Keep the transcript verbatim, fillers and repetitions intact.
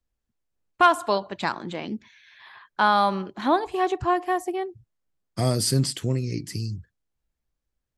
Possible, but challenging. Um, how long have you had your podcast again? Uh, since twenty eighteen.